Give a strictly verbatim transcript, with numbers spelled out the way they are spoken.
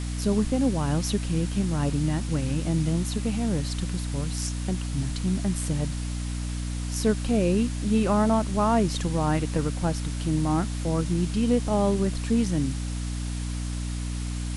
So within a while Sir Kay came riding that way, and then Sir Gaheris took his horse and met him and said, Sir Kay, ye are not wise to ride at the request of King Mark, for he dealeth all with treason.